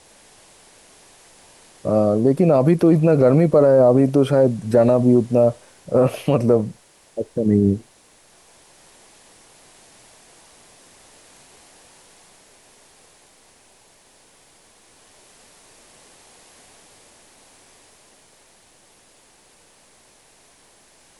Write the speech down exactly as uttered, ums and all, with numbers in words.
हाँ, लेकिन अभी तो इतना गर्मी पड़ा है, अभी तो शायद जाना भी उतना अ, मतलब अच्छा नहीं है।